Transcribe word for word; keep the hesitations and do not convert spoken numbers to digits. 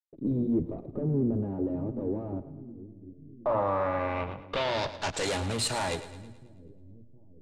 อียิปต์อะก็มีมานานแล้วแต่ว่าเออก็อาจจะยังไม่ใช่